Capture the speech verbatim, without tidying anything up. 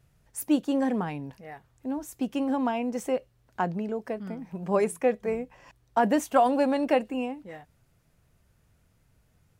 Speaking her mind, you know, speaking her mind जैसे आदमी लोग करते हैं, बॉयज करते हैं, अदर स्ट्रॉन्ग वुमेन करती हैं.